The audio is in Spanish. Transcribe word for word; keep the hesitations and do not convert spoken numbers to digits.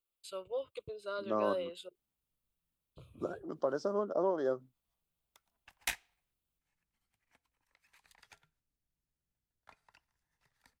¿Sos vos qué pensás acerca No, de no. eso? Ay, me parece algo, algo bien.